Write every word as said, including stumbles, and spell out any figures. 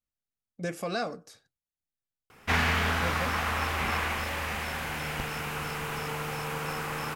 De Fallout. Ok.